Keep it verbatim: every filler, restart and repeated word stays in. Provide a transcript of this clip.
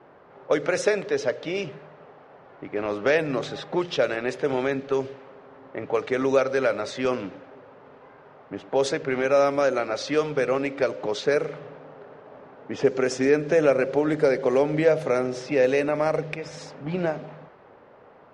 hoy presentes aquí y que nos ven, nos escuchan en este momento en cualquier lugar de la nación. Mi esposa y primera dama de la nación, Verónica Alcocer, vicepresidente de la República de Colombia, Francia Elena Márquez Vina,